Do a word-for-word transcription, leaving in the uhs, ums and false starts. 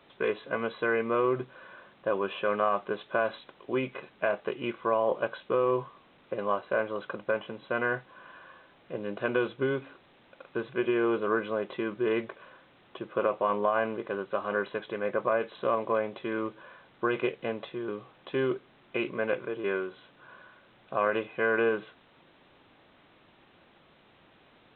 Space Emissary mode that was shown off this past week at the E four All Expo in Los Angeles Convention Center in Nintendo's booth. This video is originally too big to put up online because it's one hundred sixty megabytes, so I'm going to break it into two eight minute videos. Alrighty, here it is.